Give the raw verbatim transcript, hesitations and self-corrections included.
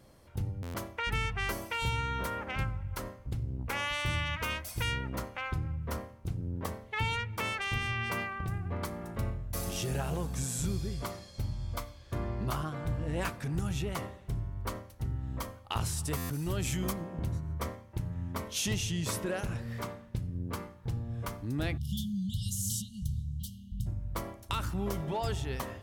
Žralok zuby má jak nože a z těch nožů čiší strach. Meký měsíc, ach můj Bože,